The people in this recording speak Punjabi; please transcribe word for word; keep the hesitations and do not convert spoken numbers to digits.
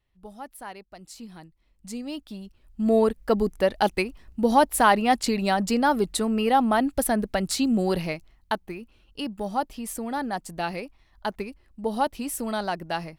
ਬਹੁਤ ਸਾਰੇ ਪੰਛੀ ਹਨ ਜਿਵੇਂ ਕੀ ਮੋਰ, ਕਬੂਤਰ ਅਤੇ ਬਹੁਤ ਸਾਰੀਆਂ ਚਿੜੀਆਂ ਜਿਨ੍ਹਾਂ ਵਿੱਚੋਂ ਮੇਰਾ ਮਨਪਸੰਦ ਪੰਛੀ ਮੋਰ ਹੈ ਅਤੇ ਇਹ ਬਹੁਤ ਹੀ ਸੋਹਣਾ ਨੱਚਦਾ ਹੈ ਅਤੇ ਬਹੁਤ ਹੀ ਸੋਹਣਾ ਲੱਗਦਾ ਹੈ।